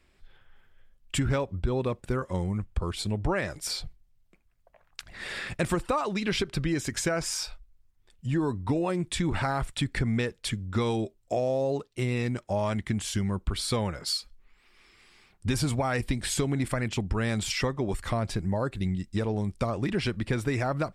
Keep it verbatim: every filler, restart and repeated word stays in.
to help build up their own personal brands. And for thought leadership to be a success, you're going to have to commit to go all in on consumer personas. This is why I think so many financial brands struggle with content marketing, yet alone thought leadership, because they have not